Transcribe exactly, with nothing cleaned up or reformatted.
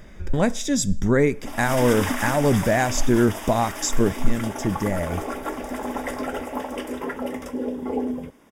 Let's just break our alabaster box for him today.